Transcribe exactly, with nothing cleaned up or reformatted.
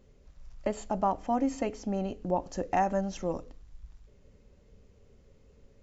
it's about forty six minutes' walk to Evans Road.